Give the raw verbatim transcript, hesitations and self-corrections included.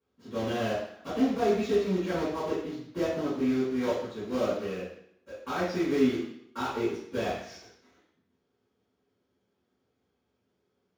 on air. I think babysitting the general public is definitely the operative word here. I T V at its best